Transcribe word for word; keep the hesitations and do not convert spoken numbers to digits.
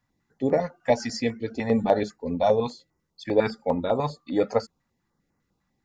La prefectura casi siempre tienen varios condados, ciudades-condados y otras subprefecturas.